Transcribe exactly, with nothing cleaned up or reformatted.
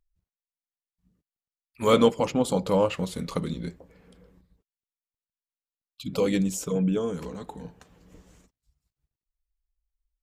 Ouais, non, franchement, Santorin, je pense que c'est une très bonne idée. Tu t'organises ça en bien et voilà quoi.